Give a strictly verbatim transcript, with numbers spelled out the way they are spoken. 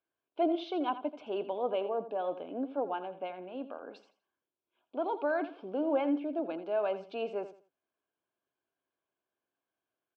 finishing up a table they were building for one of their neighbors. Little Bird flew in through the window as Jesus